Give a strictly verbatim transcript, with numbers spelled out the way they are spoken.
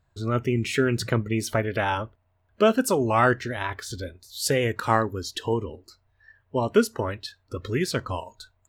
and let the insurance companies fight it out. But if it's a larger accident, say a car was totaled, well, at this point, the police are called.